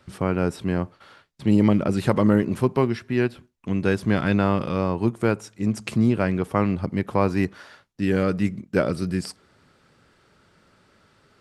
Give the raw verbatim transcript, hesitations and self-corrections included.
Fall, da ist mir, ist mir jemand, also ich habe American Football gespielt und da ist mir einer äh, rückwärts ins Knie reingefallen und hat mir quasi die, die, der, also das